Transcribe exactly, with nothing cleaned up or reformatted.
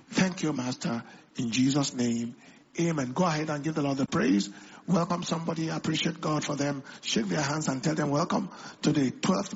Thank you, Master. In Jesus' name, amen. Go ahead and give the Lord the praise. Welcome somebody. Appreciate God for them. Shake their hands and tell them welcome to the twelfth